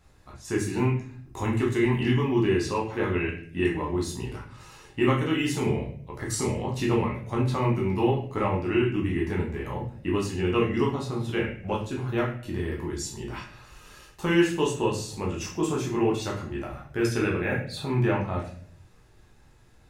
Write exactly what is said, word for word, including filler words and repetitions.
새 시즌 본격적인 일군 무대에서 활약을 예고하고 있습니다. 이 밖에도 이승우, 백승호, 지동원, 권창훈 등도 그라운드를 누비게 되는데요. 이번 시즌에도 유럽파 선수들의 멋진 활약 기대해 보겠습니다. 토요일 스포츠 플러스 먼저 축구 소식으로 시작합니다. 베스트 십일의 손대영 하